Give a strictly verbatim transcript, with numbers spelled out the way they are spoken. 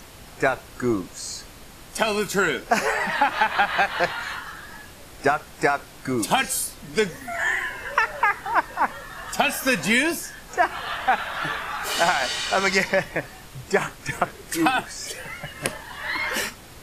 Duck goose. Tell the truth. Duck, duck, goose. Touch the... Touch the juice? All right, I'm again. Duck, duck, goose.